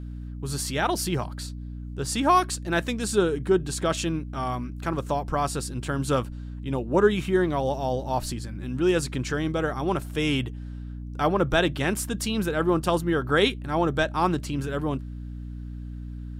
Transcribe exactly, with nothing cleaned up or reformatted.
was the Seattle Seahawks. The Seahawks, and I think this is a good discussion, um, kind of a thought process in terms of, you know, what are you hearing all, all offseason? And really as a contrarian bettor, I want to fade. I want to bet against the teams that everyone tells me are great, and I want to bet on the teams that everyone